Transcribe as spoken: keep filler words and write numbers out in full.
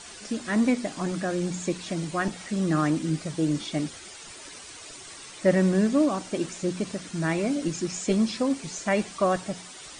See, under the ongoing Section one thirty-nine intervention, the removal of the executive mayor is essential to safeguard the